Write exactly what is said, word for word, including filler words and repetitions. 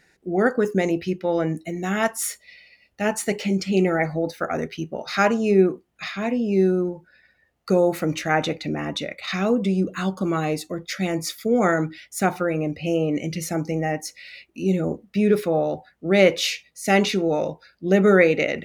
work with many people. And, and that's, that's the container I hold for other people. How do you, how do you go from tragic to magic? How do you alchemize or transform suffering and pain into something that's, you know, beautiful, rich, sensual, liberated,